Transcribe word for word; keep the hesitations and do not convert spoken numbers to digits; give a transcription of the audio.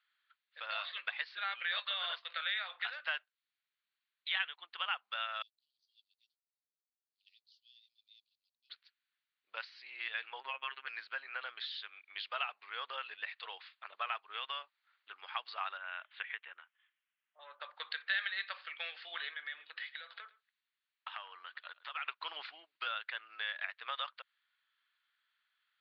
ف اصلا بحس تلعب رياضه قتاليه او كده أستد... يعني كنت بلعب بس الموضوع برضو بالنسبه لي ان انا مش مش بلعب رياضه للاحتراف، انا بلعب رياضه للمحافظه على صحتي انا. اه طب كنت بتعمل ايه طب في الكونغ فو والام ام اي؟ ممكن تحكي لي اكتر؟ هقول لك. طبعا الكونغ فو كان اعتماد اكتر